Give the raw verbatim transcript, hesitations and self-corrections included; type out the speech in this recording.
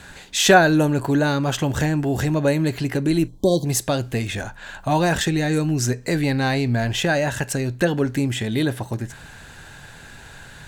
שלום לכולם, מה שלומכם? ברוכים הבאים לקליקבילי פרק מספר תשע. האורח שלי היום הוא זאב ינאי, מאנשי היח"צ היותר בולטים שלי לפחות.